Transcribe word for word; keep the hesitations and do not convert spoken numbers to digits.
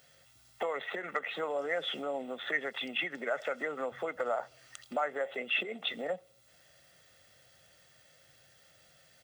torcendo para que São Lourenço não, não seja atingido, graças a Deus não foi pela mais essa enchente, né?